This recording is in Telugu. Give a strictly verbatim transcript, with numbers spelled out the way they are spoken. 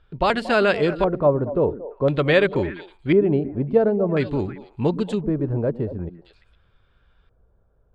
పాఠశాల ఏర్పాటు కావడంతో కొంతమేరకు వీరిని విద్యారంగం వైపు మొగ్గు చూపే విధంగా చేసింది.